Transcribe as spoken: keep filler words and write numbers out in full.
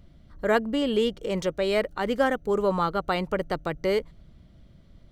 rugby league என்ற பெயர் அதிகாரப்பூர்வமாக பயன்படுத்தப்பட்டு